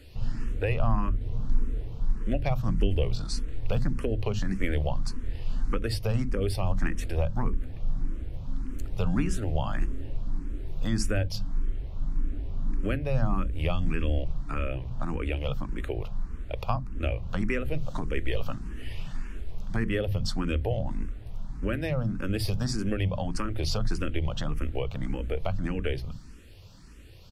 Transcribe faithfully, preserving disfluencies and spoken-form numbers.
They are more powerful than bulldozers. They can pull, push anything they want, but they stay docile, connected to that rope. The reason why is that when they are young little, uh, I don't know what a young elephant would be called. A pup? No. Baby elephant? I call it baby elephant. Baby elephants, when they're born, when they're in, and this is this is really old time because circuses don't do much elephant work anymore, but back in the old days,